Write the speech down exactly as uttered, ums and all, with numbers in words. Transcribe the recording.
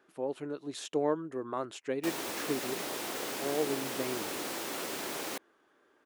have alternately stormed, remonstrated, retreated, all in vain.